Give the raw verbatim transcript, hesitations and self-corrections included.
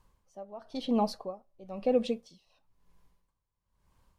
Savoir qui finance quoi et dans quel objectif.